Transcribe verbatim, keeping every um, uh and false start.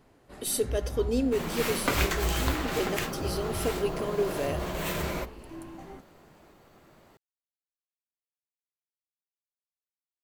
Ce patronyme tire son origine d'un artisan fabriquant le verre.